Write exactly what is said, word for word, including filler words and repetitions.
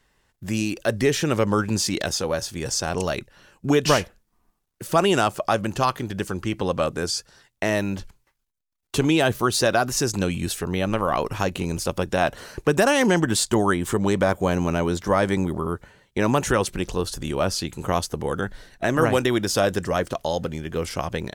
the addition of emergency S O S via satellite, which, right. funny enough, I've been talking to different people about this, and to me, I first said, ah, this is no use for me. I'm never out hiking and stuff like that. But then I remembered a story from way back when, when I was driving. We were, you know, Montreal's pretty close to the U S, so you can cross the border. I remember right. one day we decided to drive to Albany to go shopping.